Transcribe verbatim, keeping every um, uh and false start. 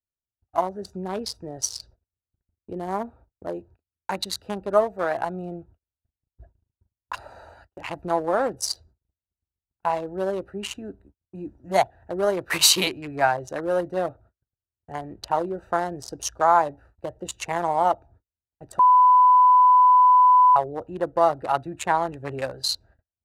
all this niceness, you know? Like, I just can't get over it. I mean, I have no words. I really appreciate you. Yeah, I really appreciate you guys. I really do. And tell your friends, subscribe, get this channel up. I told I will eat a bug. I'll do challenge videos.